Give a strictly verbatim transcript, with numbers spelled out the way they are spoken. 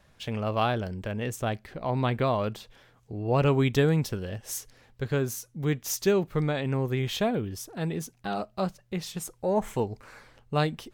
Love Island, and it's like, oh my god, what are we doing to this? Because we're still promoting all these shows, and it's uh, uh, it's just awful. Like,